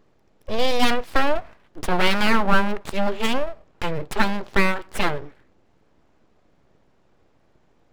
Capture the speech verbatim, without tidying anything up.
Lý Nhân Phú, Joanna Wong Jiu Hang, and Tong Fa Zhang.